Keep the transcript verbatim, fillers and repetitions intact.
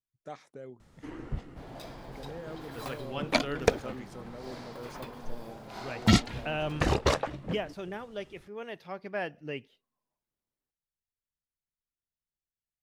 تحت قوي. It's like one third of the country. Right. Um, yeah. So now, like, if we want to talk about like